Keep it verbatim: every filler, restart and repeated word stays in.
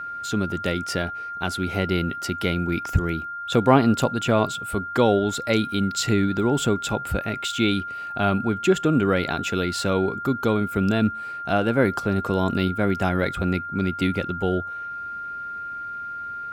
some of the data as we head in to game week three. So Brighton top the charts for goals, eight in two. They're also top for X G um, with just under eight actually. So good going from them. Uh, they're very clinical, aren't they? Very direct when they when they do get the ball.